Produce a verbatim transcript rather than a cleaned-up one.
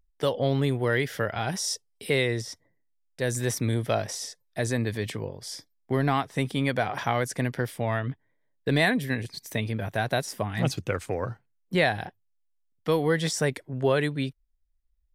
The only worry for us is, does this move us as individuals? We're not thinking about how it's going to perform. The management is thinking about that. That's fine. That's what they're for. Yeah. But we're just like, what do we